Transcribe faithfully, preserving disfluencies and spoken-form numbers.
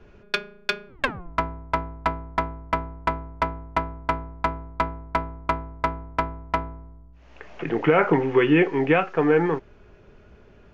Et donc là, comme vous voyez, on garde quand même